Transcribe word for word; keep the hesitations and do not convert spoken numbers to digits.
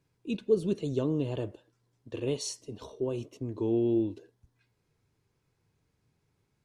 It was with a young Arab, dressed in white and gold.